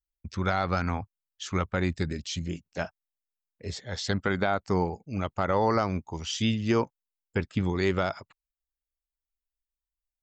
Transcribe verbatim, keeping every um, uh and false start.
punturavano sulla parete del Civetta. E ha sempre dato una parola, un consiglio per chi voleva